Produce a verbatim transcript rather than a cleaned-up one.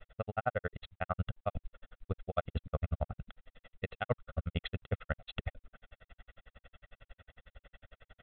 The latter is bound up with what is going on. Its outcome makes a difference to him.